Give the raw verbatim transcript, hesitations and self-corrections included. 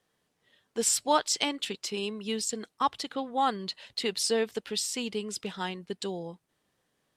The SWAT entry team used an optical wand to observe the proceedings behind the door.